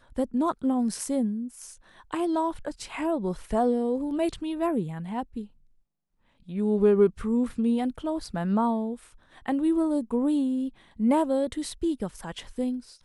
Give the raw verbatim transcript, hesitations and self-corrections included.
that not long since I loved a terrible fellow who made me very unhappy. You will reprove me and close my mouth, and we will agree never to speak of such things.